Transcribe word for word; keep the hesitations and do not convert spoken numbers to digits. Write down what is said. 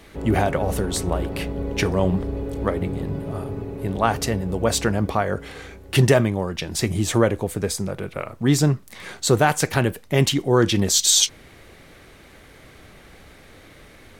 You had authors like Jerome writing in um, in Latin in the Western Empire, condemning Origen, saying he's heretical for this and that, that, that reason. So that's a kind of anti-Origenist.